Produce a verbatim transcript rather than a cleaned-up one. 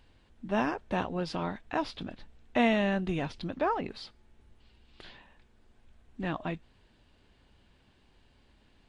that that was our estimate and the estimate values. Now I